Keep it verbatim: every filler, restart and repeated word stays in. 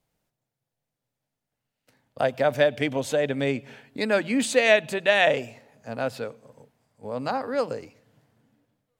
Like I've had people say to me, you know, you said today. And I said, well, not really.